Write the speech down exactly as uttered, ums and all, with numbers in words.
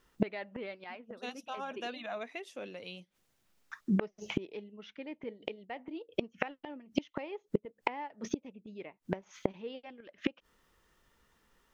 بجد يعني عايزة عشان أقول لِك السهر قد ده إيه بيبقى وِحِش والّا إيه؟ بُصّي، المشكلة ال البدري أنتِ فعلًا لو ما نمتيش كويس بتبقى بُصّي تجديرة، بس هي ال فك